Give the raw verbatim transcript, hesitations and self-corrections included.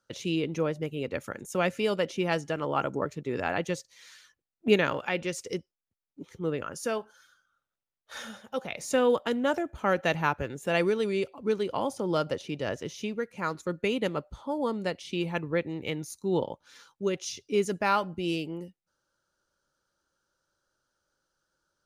she enjoys making a difference. So I feel that she has done a lot of work to do that. I just, you know, I just, it, moving on. So, okay. So another part that happens that I really, really, really also love that she does is she recounts verbatim a poem that she had written in school, which is about being